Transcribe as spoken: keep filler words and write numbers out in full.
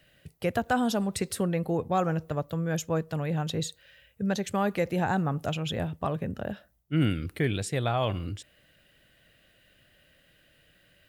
ketä tahansa, mutta sitten sun niinku valmennettavat on myös voittanut ihan siis, ymmärsikö mä oikein, että ihan M M-tasoisia palkintoja? Mm, kyllä, siellä on.